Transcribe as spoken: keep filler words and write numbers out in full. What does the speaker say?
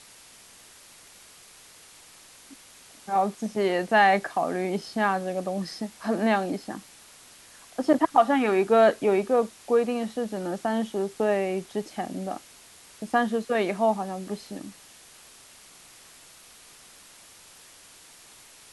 然后自己再考虑一下这个东西，衡量一下。而且它好像有一个有一个规定是只能三十岁之前的，三十岁以后好像不行。